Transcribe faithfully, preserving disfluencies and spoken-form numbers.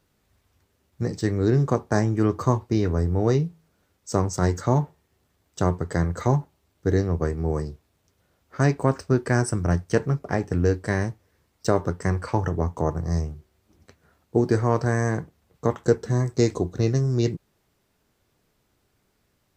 អ្នកជំងឺនឹងគាត់តែងយល់ខុសពីអ្វីមួយសង្ស័យខុសចោទប្រកាន់ខុសពីរឿងអ្វីមួយហើយគាត់ធ្វើការសម្រេចចិត្តនឹងផ្អែកទៅលើការចោទប្រកាន់ខុសរបស់គាត់នឹងឯងឧទាហរណ៍ថាគាត់គិតថាគេគ្រប់គ្នានឹងមាន